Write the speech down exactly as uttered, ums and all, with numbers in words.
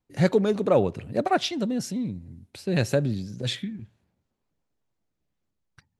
Recomendo comprar outra. E é baratinho também, assim. Você recebe, acho que.